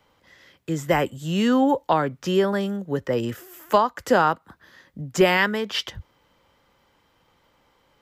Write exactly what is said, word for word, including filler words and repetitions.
is that you are dealing with a fucked up, damaged